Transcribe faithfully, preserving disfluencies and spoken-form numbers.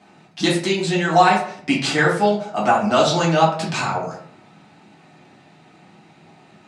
giftings in your life, be careful about nuzzling up to power.